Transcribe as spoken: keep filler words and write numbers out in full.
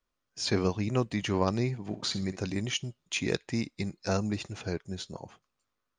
Severino di Giovanni wuchs im italienischen Chieti in ärmlichen Verhältnissen auf.